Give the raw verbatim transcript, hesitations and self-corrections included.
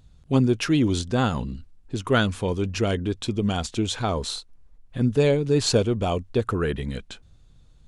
When the tree was down, his grandfather dragged it to the master's house, and there they set about decorating it.